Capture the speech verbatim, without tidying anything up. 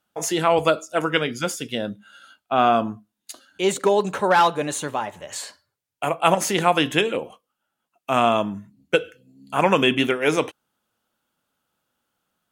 I don't see how that's ever going to exist again. Um, Is Golden Corral going to survive this? I don't, I don't see how they do. Um, but I don't know. Maybe there is a